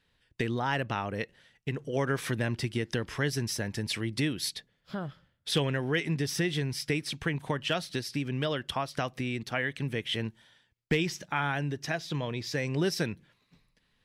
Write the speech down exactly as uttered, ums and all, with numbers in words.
They lied about it in order for them to get their prison sentence reduced. Huh. So in a written decision, State Supreme Court Justice Stephen Miller tossed out the entire conviction based on the testimony saying, listen,